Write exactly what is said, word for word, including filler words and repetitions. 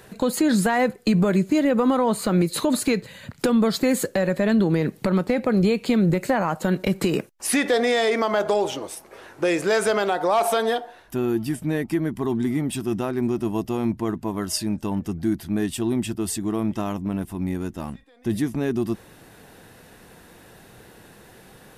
Kosir Zaev i bëri thirrje vëmërosë Mickovskit të mbështesë referendumin. Për më tepër ndjekim deklaratën e tij. Site nije imame должност da izlezeme na glasanje. Të gjithë ne kemi për obligim që të dalim dhe të votojmë për pavarësinë tonë të dytë, me qëllim që të sigurojmë të ardhmen e fëmijëve tanë. Të gjithë ne do të